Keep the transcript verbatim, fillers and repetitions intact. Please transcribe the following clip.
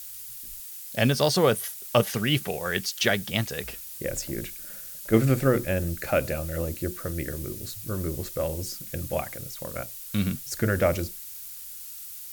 And it's also a th- a three four. It's gigantic. Yeah, it's huge. Go for the Throat and Cut Down are like your premier removal, removal spells in black in this format. Mm-hmm. Schooner dodges